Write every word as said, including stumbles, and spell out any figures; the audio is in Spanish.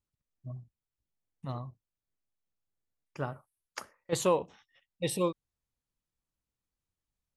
No, no, claro. Eso, eso